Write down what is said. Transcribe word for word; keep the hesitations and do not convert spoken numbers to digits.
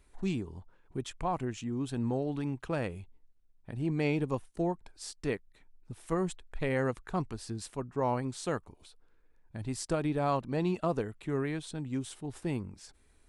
wheel which potters use in molding clay, and he made of a forked stick the first pair of compasses for drawing circles, and he studied out many other curious and useful things.